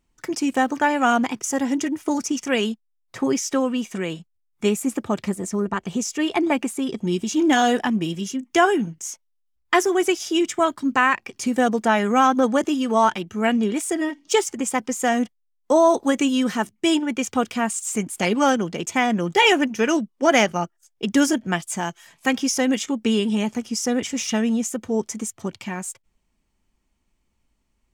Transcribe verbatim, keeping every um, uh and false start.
Welcome to Verbal Diorama, episode one hundred forty-three, Toy Story three. This is the podcast that's all about the history and legacy of movies you know and movies you don't. As always, a huge welcome back to Verbal Diorama, whether you are a brand new listener just for this episode, or whether you have been with this podcast since day one or day ten or day one hundred or whatever. It doesn't matter. Thank you so much for being here. Thank you so much for showing your support to this podcast.